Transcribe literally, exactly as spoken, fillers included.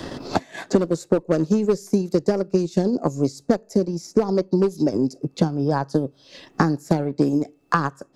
Tinubu spoke when he received a delegation of respected Islamic movement, Jamiatul Ansarudeen, at